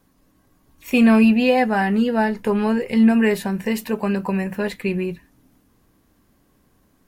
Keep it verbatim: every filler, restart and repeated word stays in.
Zinoibieva Aníbal tomó el nombre de su ancestro cuando comenzó a escribir.